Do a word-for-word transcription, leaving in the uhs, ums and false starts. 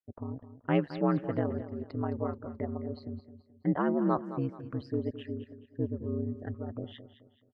I have sworn fidelity to my work of demolition, and I will not cease to pursue the truth through the ruins and rubbish.